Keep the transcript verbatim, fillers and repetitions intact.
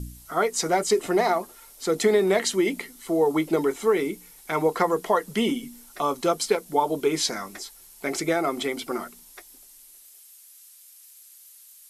All right, so that's it for now. So tune in next week for week number three, and we'll cover part B of dubstep wobble bass sounds. Thanks again. I'm James Bernard.